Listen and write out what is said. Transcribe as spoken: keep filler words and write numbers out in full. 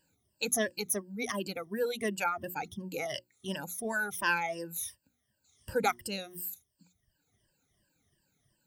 it's a, it's a, re- I did a really good job if I can get, you know, four or five productive